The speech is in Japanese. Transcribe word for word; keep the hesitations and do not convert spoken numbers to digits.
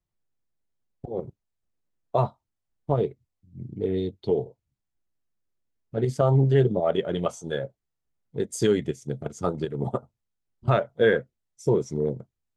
はい。あ、はい。えっと、パリ・サンジェルマンあり、ありますね。え、強いですね、パリ・サンジェルマン。はい。ええ、そうですね。